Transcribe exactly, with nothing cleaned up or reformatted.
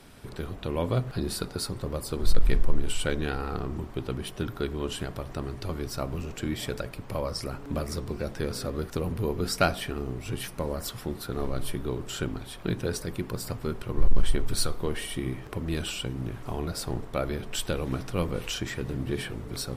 hotelowe, a niestety są to bardzo wysokie pomieszczenia, mógłby to być tylko i wyłącznie apartamentowiec, albo rzeczywiście taki pałac dla bardzo bogatej osoby, którą byłoby stać ją żyć w pałacu, funkcjonować i go utrzymać. No i to jest taki podstawowy problem właśnie wysokości pomieszczeń, a one są prawie czterometrowe, trzy siedemdziesiąt wysokie.